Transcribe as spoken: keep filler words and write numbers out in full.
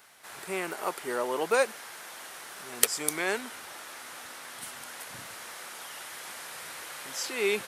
pan up here a little bit and zoom in and see